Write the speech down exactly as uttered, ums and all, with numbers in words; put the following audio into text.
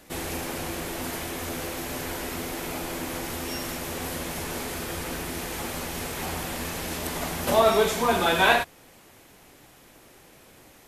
On which one, my man?